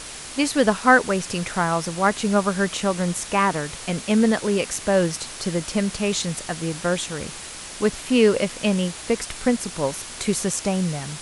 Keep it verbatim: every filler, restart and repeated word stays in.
These were the heart-wasting trials of watching over her children scattered and imminently exposed to the temptations of the adversary, with few, if any, fixed principles to sustain them.